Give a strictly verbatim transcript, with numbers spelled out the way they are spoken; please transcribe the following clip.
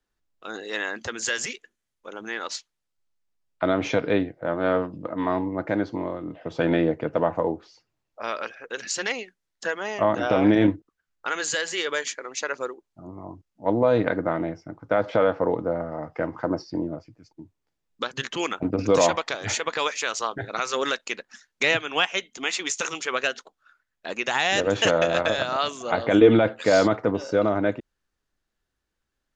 آه، يعني انت من الزقازيق ولا منين اصلا؟ انا مش شرقيه يعني، م- مكان اسمه الحسينيه كده تبع فاقوس. آه الح- الحسينيه. تمام اه انت ده. منين؟ انا من الزقازيق يا باشا، انا مش عارف اروح. آه. والله اجدع ناس، انا كنت قاعد في شارع فاروق ده كام خمس سنين ولا ست سنين. بهدلتونا. عند انتوا الزراعه. شبكه الشبكه وحشه يا صاحبي، انا عايز اقول لك كده. جايه من واحد ماشي بيستخدم شبكاتكم يا يا جدعان. باشا، هزر هزر. هكلم لك مكتب الصيانه هناك.